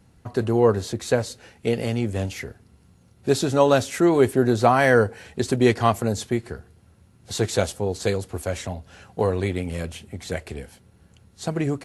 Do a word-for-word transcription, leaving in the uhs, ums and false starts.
the door to success in any venture. This is no less true if your desire is to be a confident speaker, a successful sales professional, or a leading edge executive. Somebody who